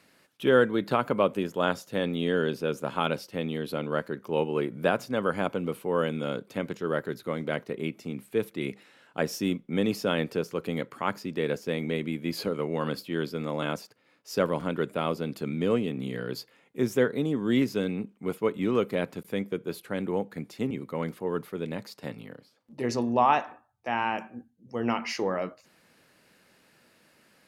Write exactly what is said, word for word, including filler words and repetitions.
Jared, we talk about these last ten years as the hottest ten years on record globally. That's never happened before in the temperature records going back to eighteen fifty. I see many scientists looking at proxy data saying maybe these are the warmest years in the last several hundred thousand to million years. Is there any reason with what you look at to think that this trend won't continue going forward for the next ten years? There's a lot that we're not sure of.